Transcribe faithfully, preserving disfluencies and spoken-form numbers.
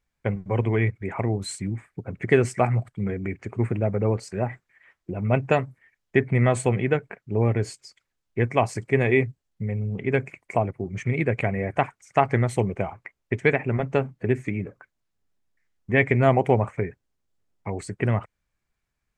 كان برضو ايه بيحاربوا بالسيوف، وكان في كده سلاح مخت- بيفتكروه في اللعبه دوت سلاح. لما انت تتني معصم ايدك اللي هو الريست، يطلع سكينه ايه من ايدك تطلع لفوق، مش من ايدك يعني، هي تحت تحت المعصم بتاعك، تتفتح لما انت تلف ايدك. دي كأنها مطوه مخفيه او سكينه مخفيه.